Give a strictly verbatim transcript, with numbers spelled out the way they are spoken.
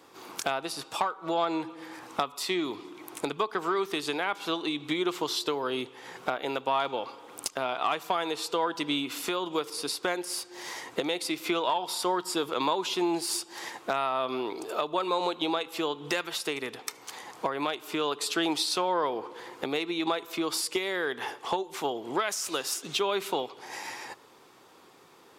Uh, this is part one of two. And the book of Ruth is an absolutely beautiful story uh, in the Bible. Uh, I find this story to be filled with suspense. It makes you feel all sorts of emotions. Um, at one moment you might feel devastated, or you might feel extreme sorrow, and maybe you might feel scared, hopeful, restless, joyful.